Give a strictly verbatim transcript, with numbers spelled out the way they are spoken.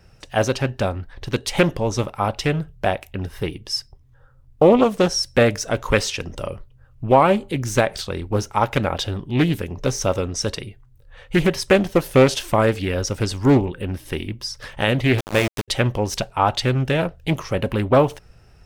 as it had done to the temples of Aten back in Thebes. All of this begs a question though. Why exactly was Akhenaten leaving the southern city? He had spent the first five years of his rule in Thebes, and he had made the temples to Aten there incredibly wealthy.